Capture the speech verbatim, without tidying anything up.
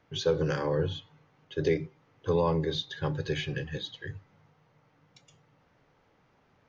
for seven hours, to date the longest competition in history.